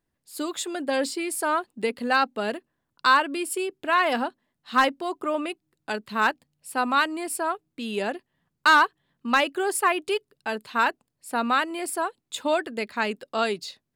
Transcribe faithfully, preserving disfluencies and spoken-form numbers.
सूक्ष्मदर्शीसँ देखला पर आरबीसी प्रायः हाइपोक्रोमिक अर्थात सामान्यसँ पीयर आ माइक्रोसाइटिक अर्थात सामान्यसँ छोट देखाइत अछि।